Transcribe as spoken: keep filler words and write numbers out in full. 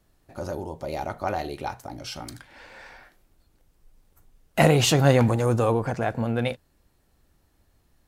az európai árakkal elég látványosan. Erre is csak nagyon bonyolult dolgokat lehet mondani.